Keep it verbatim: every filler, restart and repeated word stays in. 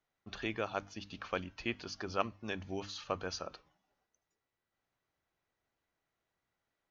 Durch die Anträge hat sich die Qualität des gesamten Entwurfs verbessert.